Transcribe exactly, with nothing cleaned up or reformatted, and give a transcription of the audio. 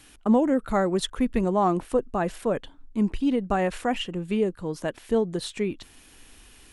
A motor car was creeping along foot by foot, impeded by a freshet of vehicles that filled the street.